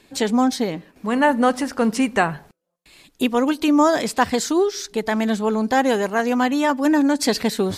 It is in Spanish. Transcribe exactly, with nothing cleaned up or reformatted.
Buenas noches, Monse. Buenas noches, Conchita. Y por último está Jesús, que también es voluntario de Radio María. Buenas noches, Jesús.